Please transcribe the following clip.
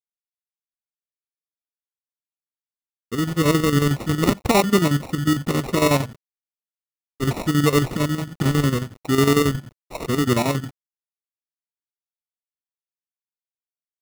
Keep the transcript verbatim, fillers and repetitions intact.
Exatamente, não sabe não subir essa, esse, essa montanha, porque, sei lá,